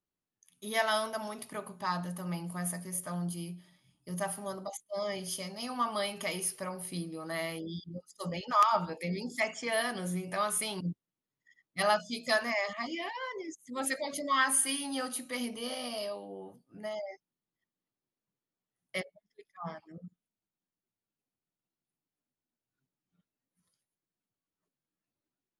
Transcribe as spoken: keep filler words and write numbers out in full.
E ela anda muito preocupada também com essa questão de eu estar fumando bastante. Nenhuma mãe quer isso para um filho, né? E eu sou bem nova, eu tenho vinte e sete anos, então assim, ela fica, né? Rayane, se você continuar assim e eu te perder, eu, né? É complicado.